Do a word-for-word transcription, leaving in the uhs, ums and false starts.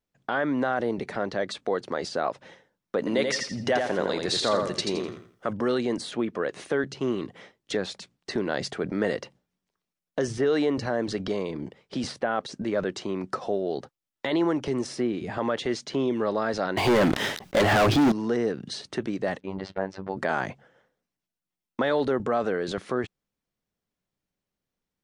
I'm not into contact sports myself, but Nick's definitely the star of the team. A brilliant sweeper at thirteen, just too nice to admit it. A zillion times a game, he stops the other team cold. Anyone can see how much his team relies on him and how he lives to be that indispensable guy. My older brother is a first